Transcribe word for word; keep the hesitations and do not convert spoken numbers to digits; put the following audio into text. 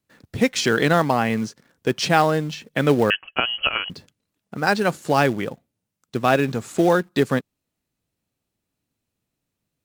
Picture in our minds the challenge and the work. Imagine a flywheel divided into four different